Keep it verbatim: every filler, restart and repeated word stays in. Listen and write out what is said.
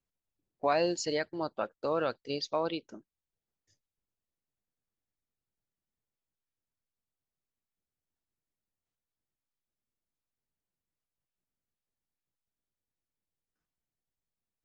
¿Cuál sería como tu actor o actriz favorito?